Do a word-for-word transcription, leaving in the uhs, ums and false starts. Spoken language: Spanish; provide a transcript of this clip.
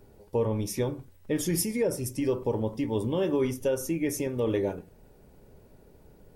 Por omisión, el suicidio asistido por motivos no egoístas sigue siendo legal.